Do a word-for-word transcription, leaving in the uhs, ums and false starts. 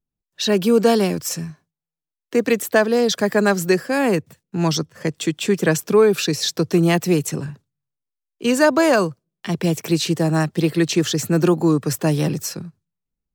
Шаги удаляются. Ты представляешь, как она вздыхает, может, хоть чуть-чуть расстроившись, что ты не ответила. «Изабелл!» — опять кричит она, переключившись на другую постоялицу.